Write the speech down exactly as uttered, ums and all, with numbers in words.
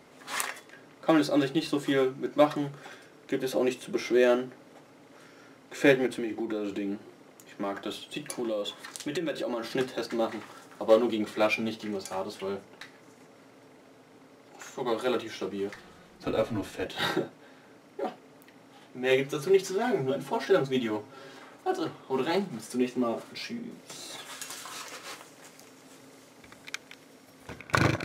Kann man jetzt an sich nicht so viel mitmachen. Gibt es auch nicht zu beschweren. Gefällt mir ziemlich gut das Ding. Ich mag das. Sieht cool aus. Mit dem werde ich auch mal einen Schnitttest machen. Aber nur gegen Flaschen, nicht gegen was Hartes, weil ist sogar relativ stabil. Ist halt einfach nur fett. Ja. Mehr gibt es dazu nicht zu sagen. Nur ein Vorstellungsvideo. Also, haut rein. Bis zum nächsten Mal. Tschüss.